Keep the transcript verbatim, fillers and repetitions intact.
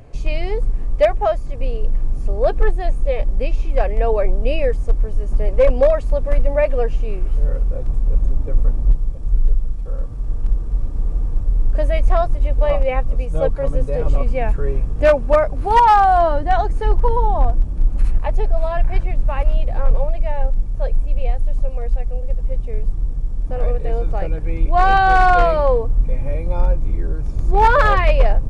shoes, they're supposed to be slip resistant. These shoes are nowhere near slip resistant. They're more slippery than regular shoes. Sure, that's that's a different that's a different term. Because they tell us that you play, oh, they have to be slip resistant shoes. Yeah, the they're wor whoa, that looks so cool. I took a lot of pictures, but I need um, I want to go to like C V S or somewhere so I can look at the pictures. So I don't know what they look like. Whoa! Okay, hang on to your. Why?